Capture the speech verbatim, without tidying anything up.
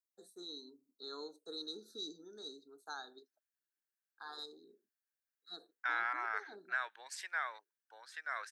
Assim, eu treinei firme mesmo, sabe? Aí. É, ah, não, bom sinal. Bom sinal.